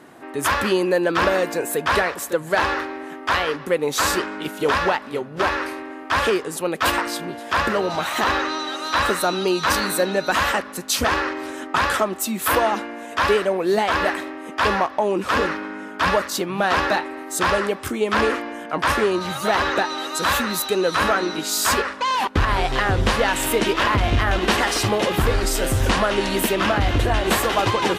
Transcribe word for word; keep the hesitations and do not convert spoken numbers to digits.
There's been an emergence of gangster rap. I ain't breading shit, if you're whack, you're whack. Haters wanna catch me, blow my hat, cause I made G's I never had to trap. I come too far, they don't like that. In my own hood, watching my back. So when you're praying me, I'm praying you right back. So who's gonna run this shit? I am, yeah I said it, I am cash motivations. Money is in my plan, so I got the